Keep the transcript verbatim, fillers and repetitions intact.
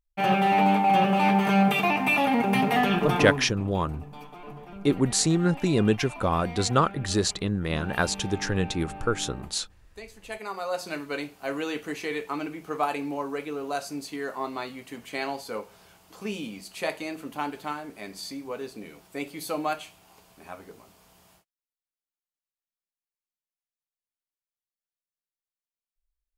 Objection one. It would seem that the image of God does not exist in man as to the Trinity of persons. Thanks for checking out my lesson, everybody. I really appreciate it. I'm going to be providing more regular lessons here on my YouTube channel, so please check in from time to time and see what is new. Thank you so much, and have a good one.